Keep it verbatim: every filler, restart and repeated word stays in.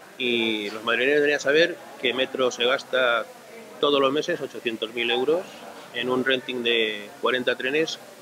y los madrileños deberían saber que Metro se gasta todos los meses ochocientos mil euros en un renting de cuarenta trenes